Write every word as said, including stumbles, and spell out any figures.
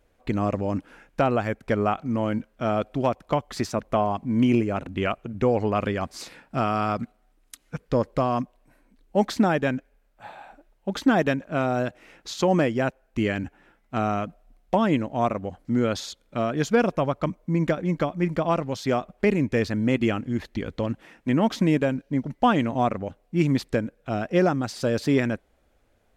arvo on tällä hetkellä noin äh, tuhatkaksisataa miljardia dollaria. Äh, tota, onko näiden, onks näiden äh, somejättien äh, painoarvo myös, äh, jos verrataan vaikka minkä, minkä, minkä arvoisia perinteisen median yhtiöt on, niin onko niiden niin kuin painoarvo ihmisten äh, elämässä ja siihen, että